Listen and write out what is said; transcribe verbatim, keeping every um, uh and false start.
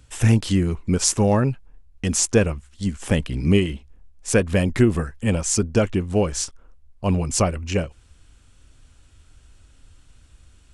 Thank you, Miss Thorne, instead of you thanking me, said Vancouver in a seductive voice on one side of Joe.